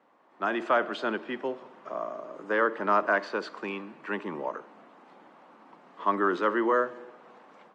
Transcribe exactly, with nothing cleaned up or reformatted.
ninety-five percent of people uh, there cannot access clean drinking water. Hunger is everywhere.